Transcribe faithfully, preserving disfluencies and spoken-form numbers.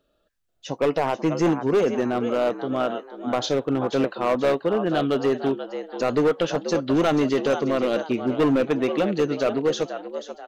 সকালটা হাতিরঝিল ঘুরে দেন আমরা তোমার বাসার ওখানে হোটেলে খাওয়া দাওয়া করে দেন আমরা যেহেতু জাদুঘরটা সবচেয়ে দূর, আমি যেটা তোমার আর কি গুগল ম্যাপে দেখলাম, যেহেতু জাদুঘর সব